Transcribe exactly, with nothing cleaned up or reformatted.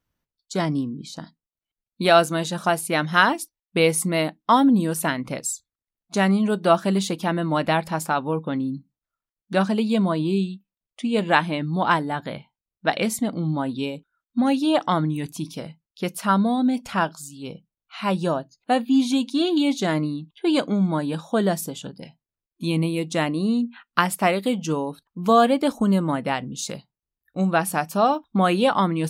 جنین میشن. یه آزمایش خاصی هم هست به اسم آمنیوسنتز. جنین رو داخل شکم مادر تصور کنین. داخل یه مایعی توی رحم معلقه و اسم اون مایع مایع آمنیوتیکه که تمام تغذیه، حیات و ویژگی یه جنین توی اون مایع خلاصه شده. دی ان ای جنین از طریق جفت وارد خون مادر میشه. اون وسطا مایع آمنیو